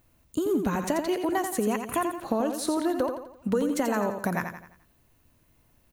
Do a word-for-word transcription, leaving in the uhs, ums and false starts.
ᱤᱧ ᱵᱟᱡᱟᱨ ᱨᱮ ᱚᱱᱟ ᱥᱮᱭᱟᱜ ᱠᱟᱱ ᱯᱷᱚᱞ ᱥᱩᱨ ᱨᱮᱫᱚ ᱵᱟᱹᱧ ᱪᱟᱞᱟᱣᱚᱜ ᱠᱟᱱᱟ ᱾